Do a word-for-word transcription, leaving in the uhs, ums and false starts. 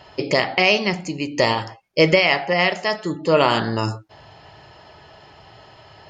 La biblioteca è in attività ed è aperta tutto l'anno.